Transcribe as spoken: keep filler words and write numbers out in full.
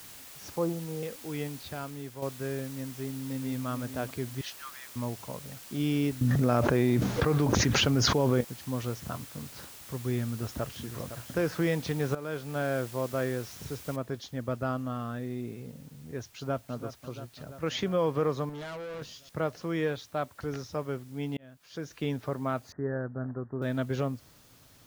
swoimi ujęciami wody, między innymi mamy takie w Wiśniowie w Małkowie. I dla tej produkcji przemysłowej być może stamtąd próbujemy dostarczyć wodę. To jest ujęcie niezależne, woda jest systematycznie badana i jest przydatna do spożycia. Prosimy o wyrozumiałość. Pracuje sztab kryzysowy w gminie. Wszystkie informacje będą tutaj na bieżąco